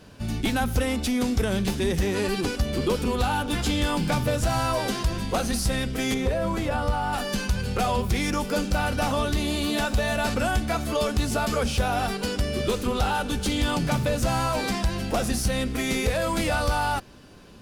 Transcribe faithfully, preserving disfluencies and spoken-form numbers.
E na frente um grande terreiro, do outro lado tinha um cafezal. Quase sempre eu ia lá pra ouvir o cantar da rolinha, ver a branca flor desabrochar. Do outro lado tinha um cafezal. Quase sempre eu ia lá.